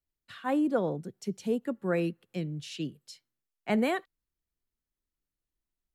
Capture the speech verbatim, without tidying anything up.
entitled to take a break and cheat. And that